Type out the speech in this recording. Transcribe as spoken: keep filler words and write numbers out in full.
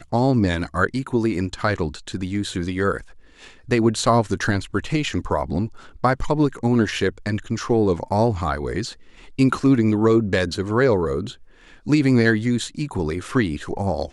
all men are equally entitled to the use of the earth. They would solve the transportation problem by public ownership and control of all highways, including the roadbeds of railroads, leaving their use equally free to all.